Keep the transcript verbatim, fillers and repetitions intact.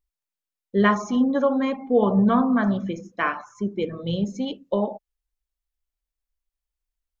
La sindrome può non manifestarsi per mesi o